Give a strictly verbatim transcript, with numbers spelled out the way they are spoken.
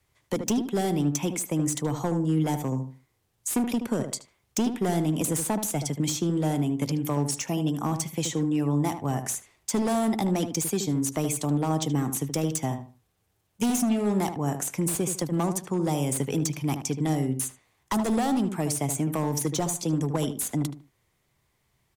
But deep learning takes things to a whole new level. Simply put, deep learning is a subset of machine learning that involves training artificial neural networks to learn and make decisions based on large amounts of data. These neural networks consist of multiple layers of interconnected nodes, and the learning process involves adjusting the weights and